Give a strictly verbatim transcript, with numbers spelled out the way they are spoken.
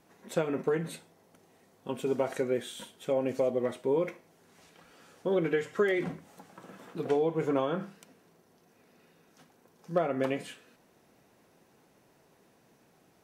toner print onto the back of this tiny fiberglass board. What we're going to do is preheat the board with an iron for about a minute.